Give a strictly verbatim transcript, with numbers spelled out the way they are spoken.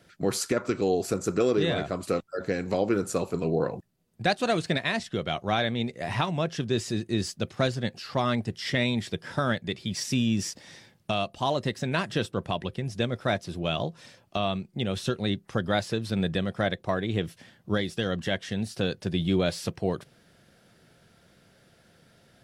more skeptical sensibility yeah. when it comes to America involving itself in the world. That's what I was going to ask you about, right? I mean, how much of this is, is the president trying to change the current that he sees uh, politics, and not just Republicans, Democrats as well. Um, you know, certainly progressives in the Democratic Party have raised their objections to, to the U S support.